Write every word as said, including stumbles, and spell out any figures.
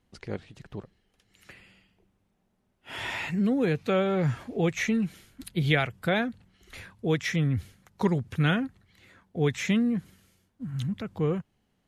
архитектуры? Ну, это очень ярко, очень крупно, очень ну, такое